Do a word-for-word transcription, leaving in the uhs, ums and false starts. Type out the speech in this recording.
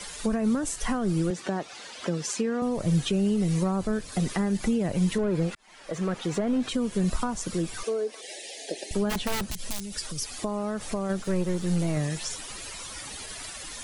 What I must tell you is that though Cyril and Jane and Robert and Anthea enjoyed it as much as any children possibly could, the pleasure of the Phoenix was far, far greater than theirs.